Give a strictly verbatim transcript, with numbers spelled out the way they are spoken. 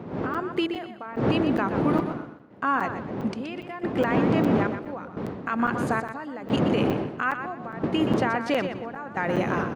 ᱟᱢ ᱛᱤᱱᱟᱹᱜ ᱵᱟᱹᱲᱛᱤᱢ ᱜᱟᱹᱠᱷᱩᱲᱚᱜᱼᱟ ᱟᱨ ᱰᱷᱮᱨ ᱜᱟᱱ ᱠᱞᱟᱭᱮᱱᱴᱮᱢ ᱧᱟᱢ ᱠᱚᱣᱟ, ᱟᱢᱟᱜ ᱥᱟᱨᱵᱷᱟᱨ ᱞᱟᱹᱜᱤᱫ ᱛᱮ ᱟᱨᱦᱚᱸ ᱵᱟᱹᱲᱛᱤ ᱪᱟᱨᱡᱽ ᱮᱢ ᱠᱚᱨᱟᱣ ᱫᱟᱲᱮᱭᱟᱜᱼᱟ ᱾